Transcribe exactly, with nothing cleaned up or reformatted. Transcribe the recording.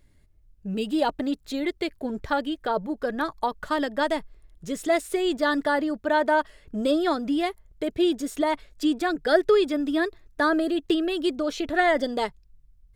मिगी अपनी चिड़ ते कुंठा गी काबू करना औखा लग्गा दा ऐ जिसलै स्हेई जानकारी उप्परा दा नेईं औंदी ऐ ते फ्ही जिसलै चीजां गलत होई जंदियां न तां मेरी टीमें गी दोशी ठर्हाया जंदा ऐ।